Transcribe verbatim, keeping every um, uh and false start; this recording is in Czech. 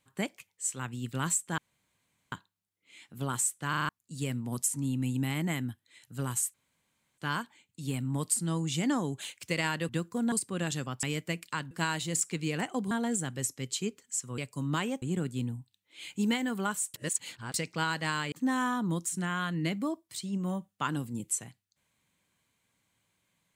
Pátek slaví Vlasta. Vlasta je mocným jménem. Vlasta je mocnou ženou, která dokonale hospodařovat majetek a dokáže skvěle obhále zabezpečit svou jako majetek rodinu. Jméno Vlasta a překládá jedná, mocná nebo přímo panovnice.